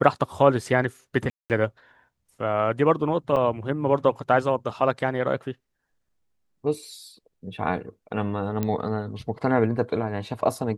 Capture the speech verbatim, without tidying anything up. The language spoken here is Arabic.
براحتك خالص يعني في بيت العيلة ده. فدي برضو نقطة مهمة برضو كنت عايز أوضحها لك، يعني إيه رأيك فيها؟ بص، مش عارف، انا ما انا م... انا مش مقتنع باللي انت بتقول عليه. يعني شايف اصلا